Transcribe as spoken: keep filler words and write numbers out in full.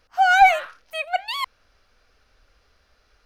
เฮ้ยจริงปะเนี่ย